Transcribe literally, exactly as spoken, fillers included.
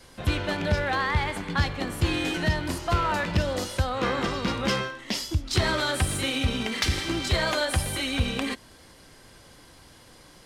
Deep in their eyes, I can see them sparkle so. Jealousy, jealousy.